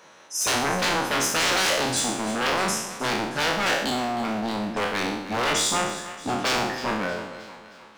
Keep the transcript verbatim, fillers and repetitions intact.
Según confesaba en sus rumores, predicaba en un ambiente religioso y tradicional.